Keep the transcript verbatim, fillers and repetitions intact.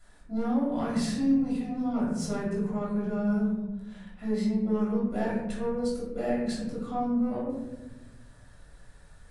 No, I see we cannot, sighed the crocodile, as he waddled back towards the banks of the Congo.